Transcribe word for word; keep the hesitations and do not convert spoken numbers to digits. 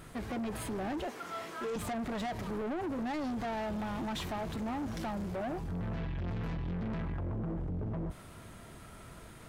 Até Medicilândia. Esse é um projeto longo, né? Ainda é uma, um asfalto não tão bom.